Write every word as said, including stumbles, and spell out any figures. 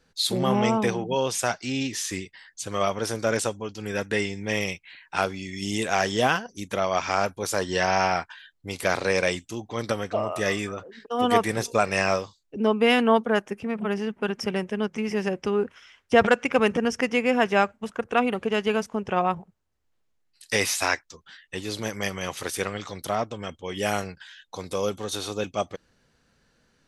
sumamente Wow. jugosa y sí, se me va a presentar esa oportunidad de irme a vivir allá y trabajar pues allá mi carrera. Y tú, cuéntame cómo te ha Ah, ido, tú no, qué no, tienes planeado. no, bien, no, espérate que me parece súper excelente noticia. O sea, tú ya prácticamente no es que llegues allá a buscar trabajo, sino que ya llegas con trabajo. Exacto, ellos me, me, me ofrecieron el contrato, me apoyan con todo el proceso del papel.